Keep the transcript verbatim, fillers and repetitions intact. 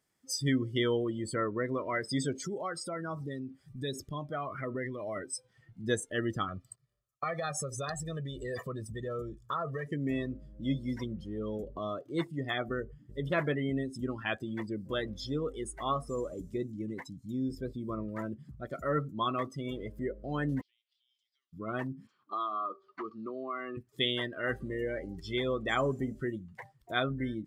to heal, use her regular arts, use her true arts starting off, then just pump out her regular arts just every time. Alright guys, so that's gonna be it for this video. I recommend you using Jill uh, if you have her. If you have better units, you don't have to use her, but Jill is also a good unit to use, especially if you want to run like an Earth mono team. If you're on run uh, with Norn, Finn, Earth Mirror, and Jill, that would be pretty, that would be